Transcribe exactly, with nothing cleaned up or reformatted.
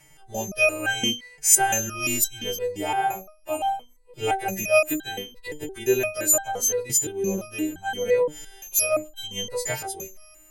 Monterrey, San Luis y les vendía para la cantidad que te, que te pide la empresa para ser distribuidor de mayoreo, pues eran quinientas cajas, güey.